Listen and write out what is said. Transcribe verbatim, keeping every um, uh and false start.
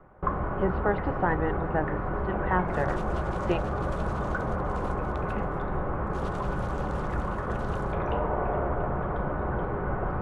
His first assignment was as assistant pastor. Saint